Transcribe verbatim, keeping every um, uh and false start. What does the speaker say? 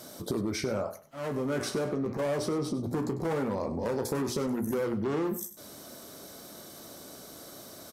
to the shaft. Now the next step in the process is to put the point on. Well, the first thing we've got to do